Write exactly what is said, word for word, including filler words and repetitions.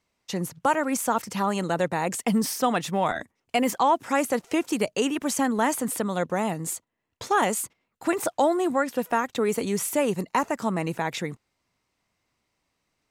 buttery soft Italian leather bags, and so much more. And is all priced at fifty to eighty percent less than similar brands. Plus, Quince only works with factories that use safe and ethical manufacturing.